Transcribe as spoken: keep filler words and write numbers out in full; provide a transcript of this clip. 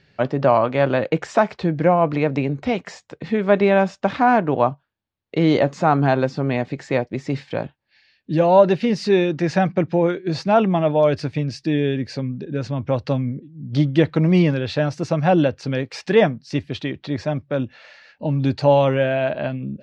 idag, eller exakt hur bra blev din text? Hur värderas det här då i ett samhälle som är fixerat vid siffror? Ja, det finns ju till exempel på hur snäll man har varit, så finns det ju liksom det som man pratar om gigekonomin eller tjänstesamhället som är extremt sifferstyrt. Till exempel om du tar en,